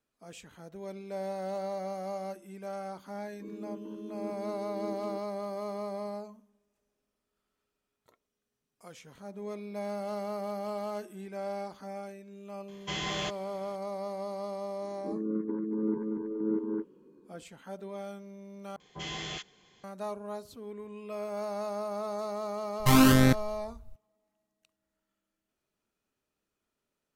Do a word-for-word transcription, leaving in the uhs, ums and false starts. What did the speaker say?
أشهد أن لا إله إلا الله أشهد أن لا إله إلا الله أشهد أن محمدًا رسول الله